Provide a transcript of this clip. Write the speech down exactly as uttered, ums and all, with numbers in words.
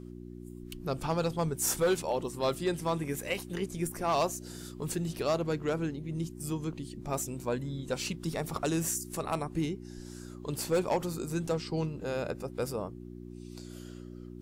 Dann fahren wir das mal mit zwölf Autos, weil vierundzwanzig ist echt ein richtiges Chaos und finde ich gerade bei Gravel irgendwie nicht so wirklich passend, weil die, da schiebt dich einfach alles von A nach B und zwölf Autos sind da schon äh, etwas besser.